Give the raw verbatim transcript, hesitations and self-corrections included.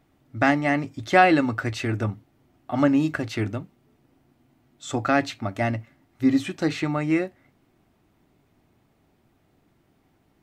Ben yani iki aylığımı kaçırdım. Ama neyi kaçırdım? Sokağa çıkmak. Yani virüsü taşımayı